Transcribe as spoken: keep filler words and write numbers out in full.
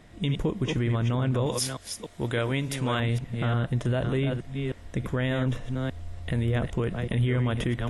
input, which will be my nine volts, will go into my uh, into that lead, the ground, and the output. And here are my two